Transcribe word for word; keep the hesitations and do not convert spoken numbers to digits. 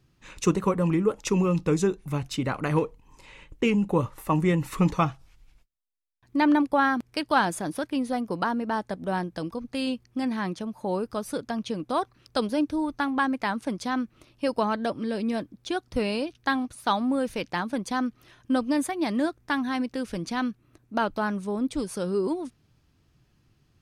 Chủ tịch Hội đồng Lý luận Trung ương tới dự và chỉ đạo đại hội. Tin của phóng viên Phương Thoa. Năm năm qua, kết quả sản xuất kinh doanh của ba mươi ba tập đoàn, tổng công ty, ngân hàng trong khối có sự tăng trưởng tốt, tổng doanh thu tăng ba mươi tám phần trăm, hiệu quả hoạt động lợi nhuận trước thuế tăng sáu mươi phẩy tám phần trăm, nộp ngân sách nhà nước tăng hai mươi tư phần trăm, bảo toàn vốn chủ sở hữu